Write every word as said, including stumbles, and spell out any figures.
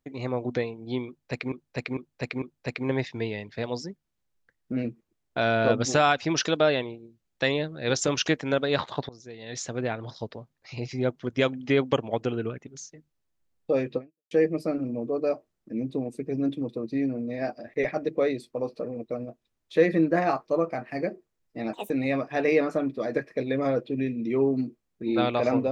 ان هي موجوده، يعني دي تكميم تكميم تكميم تكميم مية في المية، يعني فاهم قصدي. مم. آه بس طب في مشكله بقى يعني تانية، هي بس مشكله ان انا بقى إيه اخد خطوه ازاي، يعني لسه بادئ على ما خطوه هي دي اكبر دي أكبر, دي أكبر معضله دلوقتي بس يعني. طيب طب انت شايف مثلا الموضوع ده، ان انتوا فكره ان انتوا مرتبطين وان هي هي حد كويس خلاص تمام والكلام ده، شايف ان ده هيعطلك عن حاجه؟ يعني هتحس ان هي، هل هي مثلا بتبقى عايزك تكلمها طول اليوم لا لا الكلام ده؟ خالص.